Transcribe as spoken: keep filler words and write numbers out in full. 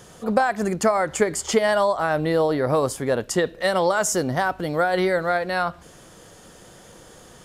Welcome back to the Guitar Tricks channel. I'm Neil, your host. We got a tip and a lesson happening right here and right now.